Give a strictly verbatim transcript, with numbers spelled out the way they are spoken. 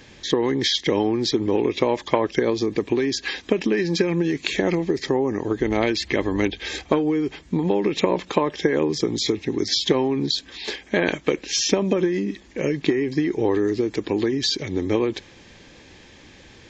throwing stones and Molotov cocktails at the police. But, ladies and gentlemen, you can't overthrow an organized government uh, with Molotov cocktails and certainly with stones. Uh, but somebody uh, gave the order that the police and the military